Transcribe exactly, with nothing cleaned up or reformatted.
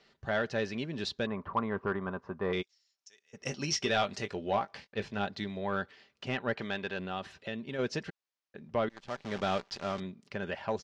prioritizing, even just spending twenty or thirty minutes a day to at least get out and take a walk, if not do more. Can't recommend it enough. And, you know, it's interesting, Bob, you're talking about um, kind of the health